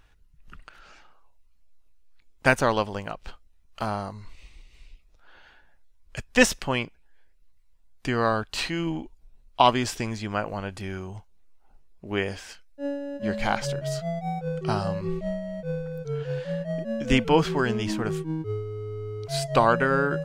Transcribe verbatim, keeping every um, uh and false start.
That's our leveling up. Um, at this point, there are two obvious things you might want to do with your casters. Um, they both were in the sort of starter